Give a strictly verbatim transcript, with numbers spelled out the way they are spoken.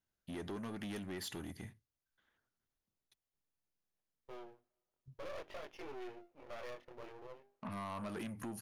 ये दोनों real base story थे। अच्छा अच्छी मूवी बना रहे हैं बॉलीवुड में। हाँ मतलब इम्प्रूव